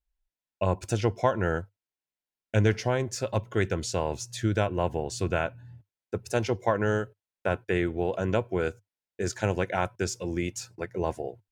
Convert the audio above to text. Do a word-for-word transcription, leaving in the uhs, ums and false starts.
a potential partner, and they're trying to upgrade themselves to that level so that the potential partner that they will end up with is kind of like at this elite like level.